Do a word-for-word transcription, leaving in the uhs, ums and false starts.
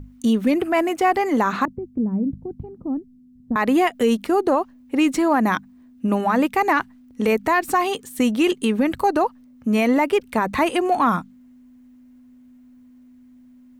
Event manager ᱨᱮᱱ ᱞᱟᱦᱟᱛᱮ ᱠᱞᱟᱭᱮᱱᱴ ᱠᱚ ᱴᱷᱮᱱ ᱠᱷᱚᱱ ᱥᱟᱹᱨᱤᱭᱟᱜ ᱟᱹᱭᱠᱟᱹᱣ ᱫᱚ ᱨᱤᱡᱷᱟᱹᱣᱟᱱᱟᱜ ᱾ ᱱᱚᱶᱟ ᱞᱮᱠᱟᱱᱟᱜ ᱞᱮᱛᱟᱲ ᱥᱟᱹᱦᱤᱡ ᱥᱤᱜᱤᱞ ᱤᱵᱷᱮᱱᱴ ᱠᱚᱫᱚ ᱧᱮᱞ ᱞᱟᱹᱜᱤᱫ ᱠᱟᱛᱷᱟᱭ ᱮᱢᱚᱜᱼᱟ ᱾